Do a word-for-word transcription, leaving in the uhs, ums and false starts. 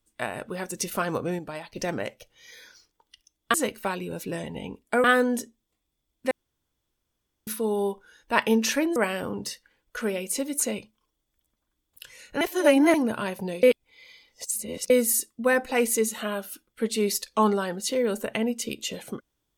uh, we have to define what we mean by academic, basic value of learning, and for that intrinsic around creativity. And the thing that I've noticed is where places have produced online materials that any teacher from